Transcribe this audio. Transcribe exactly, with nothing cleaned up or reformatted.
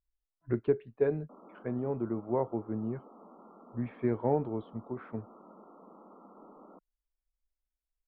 Le capitaine, craignant de le voir revenir, lui fait rendre son cochon.